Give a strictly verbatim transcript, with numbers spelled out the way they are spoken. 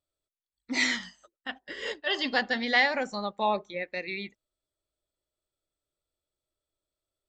Però cinquantamila euro sono pochi, eh, per i video.